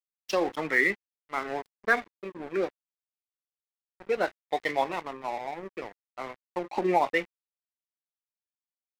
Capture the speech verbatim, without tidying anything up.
trâu ở trong đấy mà nó ghép không uống được. Không biết là có cái món nào mà nó kiểu uh, không không ngọt đi.